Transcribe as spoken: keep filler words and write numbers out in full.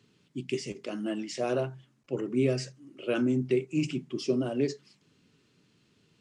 y que se canalizara por vías realmente institucionales